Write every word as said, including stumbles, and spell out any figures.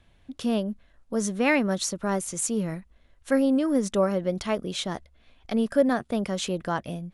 King was very much surprised to see her, for he knew his door had been tightly shut, and he could not think how she had got in.